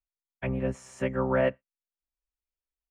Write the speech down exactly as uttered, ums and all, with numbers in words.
I need a cigarette.